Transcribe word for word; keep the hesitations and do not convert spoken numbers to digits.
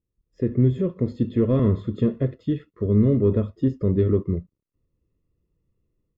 Cette mesure constituera un soutien actif pour nombre d'artistes en développement.